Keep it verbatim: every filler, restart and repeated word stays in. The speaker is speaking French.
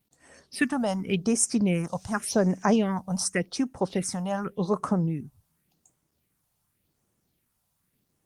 Ce domaine est destiné aux personnes ayant un statut professionnel reconnu.